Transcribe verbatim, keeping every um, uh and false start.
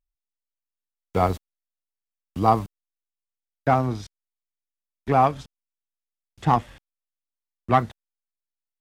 does love, does gloves, tough, blunt.